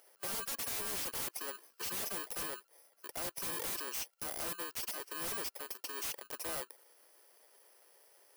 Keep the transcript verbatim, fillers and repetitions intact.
The Mediterranean Opium is not uncommon, and opium users are able to take enormous quantities of the drug.